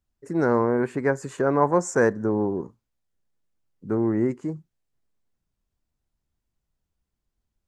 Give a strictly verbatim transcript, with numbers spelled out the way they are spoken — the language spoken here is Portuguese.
Não, eu cheguei a assistir a nova série do, do Rick.